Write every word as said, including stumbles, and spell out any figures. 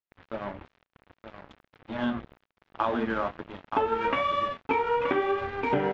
So, so again, I'll lead it off again. I'll lead it off again.